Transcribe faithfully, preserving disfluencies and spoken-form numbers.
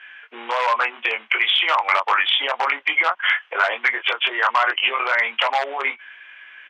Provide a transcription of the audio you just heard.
nuevamente en prisión la policía política, la gente que se hace llamar Jordan Camagüey,